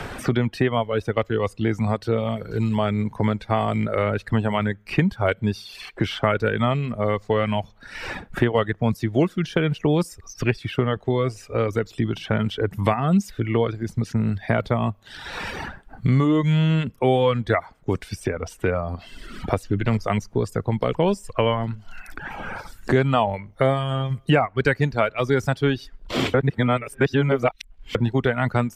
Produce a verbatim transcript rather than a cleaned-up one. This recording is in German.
zu dem Thema, weil ich da gerade wieder was gelesen hatte in meinen Kommentaren. Äh, ich kann mich an meine Kindheit nicht gescheit erinnern. Äh, vorher noch, Februar geht bei uns die Wohlfühl-Challenge los. Das ist ein richtig schöner Kurs. Äh, Selbstliebe-Challenge Advanced für die Leute, die es ein bisschen härter mögen. Und ja, gut, wisst ihr ja, dass der passive Bindungsangstkurs, der kommt bald raus. Aber genau. Äh, ja, mit der Kindheit. Also jetzt natürlich, nicht genannt, dass du dich nicht gut erinnern kannst.